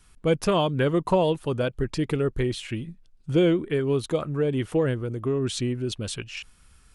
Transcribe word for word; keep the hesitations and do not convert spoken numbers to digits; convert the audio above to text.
But Tom never called for that particular pastry, though it was gotten ready for him when the girl received his message.